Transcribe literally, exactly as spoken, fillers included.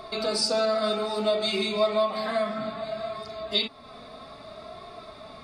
تساءلون به والأرحام